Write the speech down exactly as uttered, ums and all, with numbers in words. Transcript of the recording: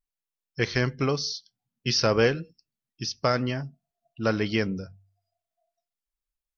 Ejemplos: Isabel, Hispania, la leyenda.